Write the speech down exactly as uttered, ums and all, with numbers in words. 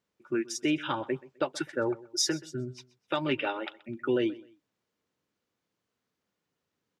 include Steve Harvey, Doctor Phil, The Simpsons, Family Guy, and Glee.